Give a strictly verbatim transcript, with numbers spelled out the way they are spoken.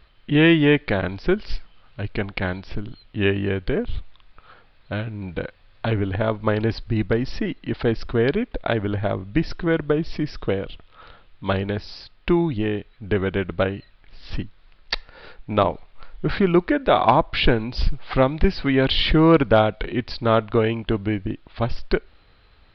A A cancels. I can cancel A A there, and I will have minus B by C. If I square it, I will have B square by C square minus two A divided by C. Now, if you look at the options, from this we are sure that it's not going to be the first